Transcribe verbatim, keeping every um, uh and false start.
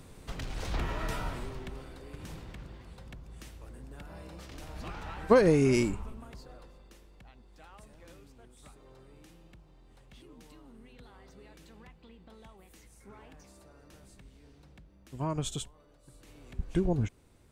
Hey! Varnus just do want to